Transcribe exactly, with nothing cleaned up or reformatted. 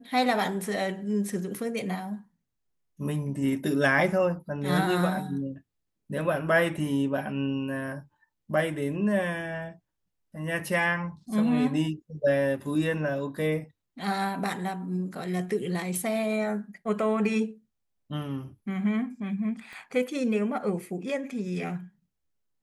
hay là bạn sử, sử dụng phương tiện nào? Mình thì tự lái thôi, còn nếu như bạn À, nếu bạn bay thì bạn à, bay đến à, Nha Trang xong rồi uh đi về Phú Yên là ok. à, bạn là gọi là tự lái xe ô tô đi. Ừ. Ừ hứ, ừ hứ. Thế thì nếu mà ở Phú Yên thì à,